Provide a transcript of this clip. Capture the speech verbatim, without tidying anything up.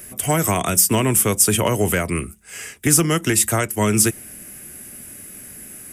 teurer als neunundvierzig Euro werden. Diese Möglichkeit wollen sich